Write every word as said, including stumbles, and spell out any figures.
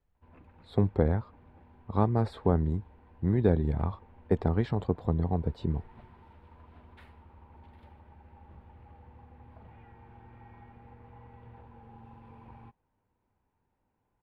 Son père, Ramaswamy Mudaliar, est un riche entrepreneur en bâtiment.